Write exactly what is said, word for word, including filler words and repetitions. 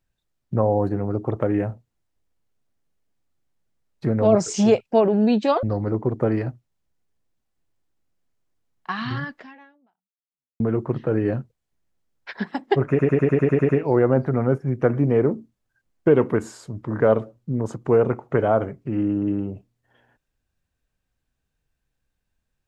No, yo no me lo cortaría. Yo no me ¿Por, lo, cie- por un millón? no me lo cortaría. No Ah, caramba. me lo cortaría. Porque obviamente uno necesita el dinero, pero pues un pulgar no se puede recuperar. Y